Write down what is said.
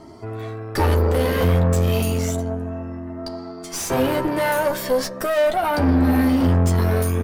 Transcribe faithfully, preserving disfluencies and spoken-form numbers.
Got that taste. To say it now feels good on my tongue.